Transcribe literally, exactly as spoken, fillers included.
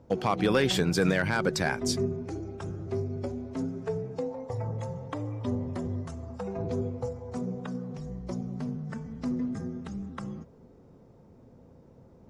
populations in their habitats.